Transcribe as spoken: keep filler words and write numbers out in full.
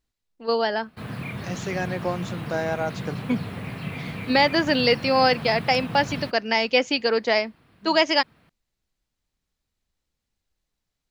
वो वाला। ऐसे गाने कौन सुनता है यार आजकल। मैं तो सुन लेती हूँ, और क्या, टाइम पास ही तो करना है, कैसे ही करो चाहे। तू कैसे